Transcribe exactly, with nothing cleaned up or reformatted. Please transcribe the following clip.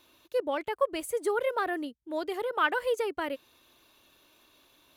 କି ବଲ୍‌ଟାକୁ ବେଶି ଜୋର୍‌ରେ ମାରନି । ମୋ ଦେହରେ ମାଡ଼ ହେଇଯାଇପାରେ ।